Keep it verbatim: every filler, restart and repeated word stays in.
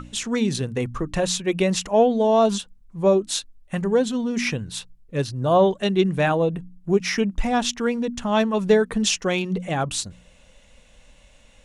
For this reason, they protested against all laws, votes, and resolutions as null and invalid, which should pass during the time of their constrained absence.